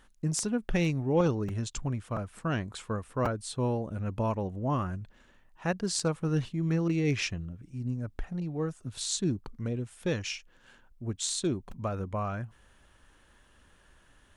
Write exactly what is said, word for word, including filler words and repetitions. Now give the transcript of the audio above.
Instead of paying royally his twenty-five francs for a fried sole and a bottle of wine, had to suffer the humiliation of eating a pennyworth of soup made of fish, which soup, by the by,